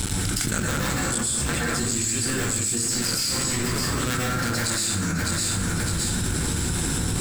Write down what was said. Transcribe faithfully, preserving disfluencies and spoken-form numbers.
La diffusée le plus festif.